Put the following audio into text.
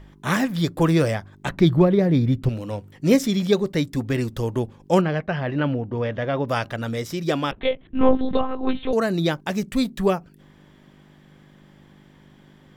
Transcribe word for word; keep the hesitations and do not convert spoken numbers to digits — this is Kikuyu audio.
athiĩ kũrĩoya akĩigua rĩarĩ iritũ mũno. Nĩeciririe gũte itumbĩ rĩu tondũ onaga ta harĩ na mũndũ wendaga gũthaka na meciria make, no thutha wa gwĩcũrania agĩtua itua